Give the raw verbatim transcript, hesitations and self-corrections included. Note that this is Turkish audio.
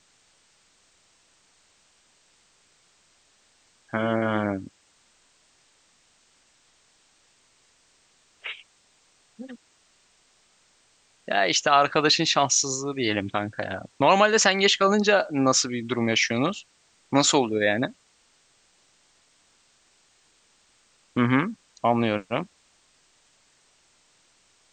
Ha. Ya işte arkadaşın şanssızlığı diyelim kanka ya. Normalde sen geç kalınca nasıl bir durum yaşıyorsunuz? Nasıl oluyor yani? Hı hı. Anlıyorum.